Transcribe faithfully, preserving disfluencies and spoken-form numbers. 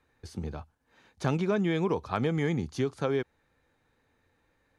했습니다. 장기간 유행으로 감염 요인이 지역사회에